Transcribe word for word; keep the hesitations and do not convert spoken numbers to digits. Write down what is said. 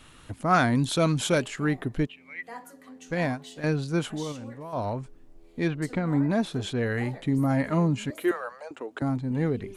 I find some such recapitulation of events as this will involve is becoming necessary to my own secure mental continuity.